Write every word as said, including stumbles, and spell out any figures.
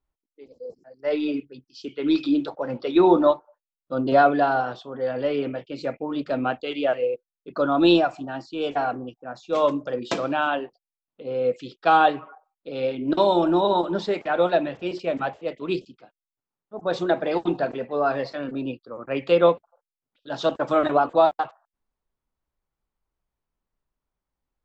la ley veintisiete mil quinientos cuarenta y uno, donde habla sobre la ley de emergencia pública en materia de economía financiera, administración, previsional, eh, fiscal. Eh, no, no, no se declaró la emergencia en materia turística. No puede ser una pregunta que le puedo hacer al ministro. Reitero, las otras fueron evacuadas